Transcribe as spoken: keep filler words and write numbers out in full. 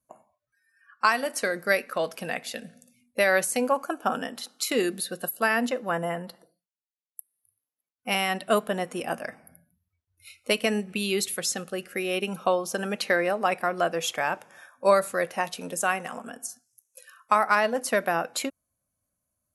Eyelets are a great cold connection. They are a single component, tubes with a flange at one end and open at the other. They can be used for simply creating holes in a material like our leather strap or for attaching design elements. Our eyelets are about two